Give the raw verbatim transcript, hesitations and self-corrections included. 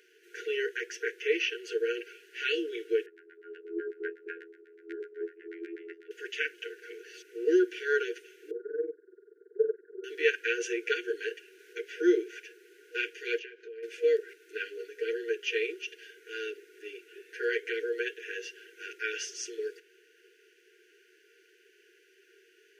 clear expectations around how we would protect our coast. We're part of Columbia as a government approved that project going forward. Now, when the government changed, um, the current government has uh, asked some more